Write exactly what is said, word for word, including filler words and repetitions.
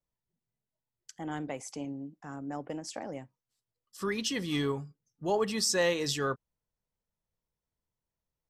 And I'm based in uh, Melbourne, Australia. For each of you, what would you say is your